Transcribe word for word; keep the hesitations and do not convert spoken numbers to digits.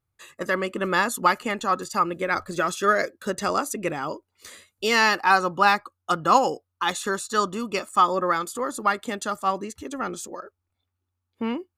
If they're making a mess, why can't y'all just tell them to get out? Because y'all sure could tell us to get out. And as a Black adult, I sure still do get followed around stores. So why can't y'all follow these kids around the store? Hmm?